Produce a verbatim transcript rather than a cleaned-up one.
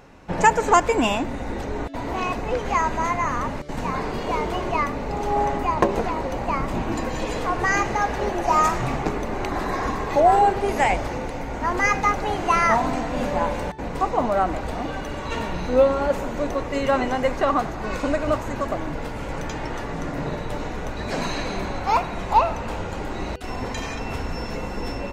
ちゃんと座ってね。コーンピザや。トマトピザ。コーンピザ。パパもラーメンね。うわー、すっごいこってりラーメン。なんでチャーハン作るの？こんだけお腹空いとったの？ええ